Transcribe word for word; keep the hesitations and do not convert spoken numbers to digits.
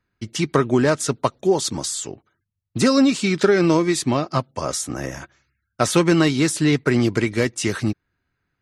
идти прогуляться по космосу. Дело не хитрое, но весьма опасное, особенно если пренебрегать техникой.